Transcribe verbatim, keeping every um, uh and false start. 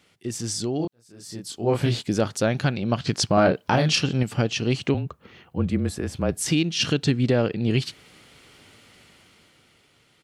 ist es so, dass es jetzt oberflächlich gesagt sein kann, ihr macht jetzt mal einen Schritt in die falsche Richtung und ihr müsst erst mal zehn Schritte wieder in die richtige